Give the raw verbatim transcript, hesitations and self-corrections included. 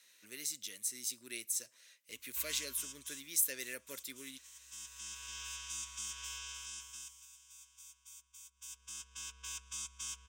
le esigenze di sicurezza. È più facile dal suo punto di vista avere rapporti politici